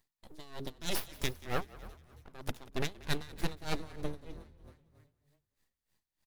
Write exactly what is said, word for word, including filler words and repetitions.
the, the best you can hear about the company, and then kind of dive more into